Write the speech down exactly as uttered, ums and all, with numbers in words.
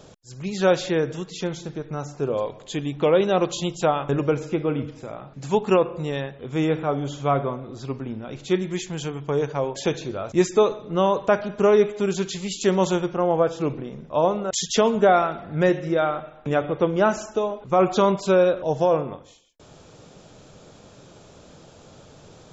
Zbliża się dwa tysiące piętnasty rok, czyli kolejna rocznica lubelskiego lipca. Dwukrotnie wyjechał już wagon z Lublina i chcielibyśmy, żeby pojechał trzeci raz. Jest to no, taki projekt, który rzeczywiście może wypromować Lublin. On przyciąga media jako to miasto walczące o wolność.